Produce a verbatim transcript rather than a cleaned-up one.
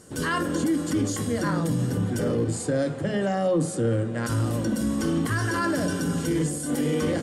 And you teach me how. Closer, closer now. And I'll kiss me.